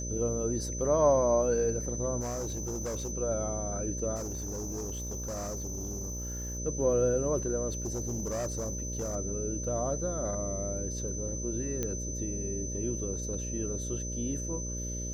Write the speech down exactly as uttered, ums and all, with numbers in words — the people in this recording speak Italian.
Non l'ho vista, però eh, la trattava male, sempre, andava sempre a aiutarmi, se avevo questo caso, così, no? Dopo eh, una volta le avevano spezzato un braccio, l'avevano picchiato, l'ho aiutata, eccetera, così, e ti, ti aiuto a uscire da sto schifo.